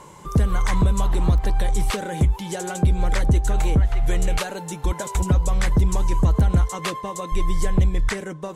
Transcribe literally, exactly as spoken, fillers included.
තන අම්ම මගේ මතක ඉස්සර හිටියා ළඟින් මම රජකගේ වෙන්න වැරදි ගොඩක් වුණා බං අති මගේ පතන අව පවගේ වියන්නේ මේ පෙර බව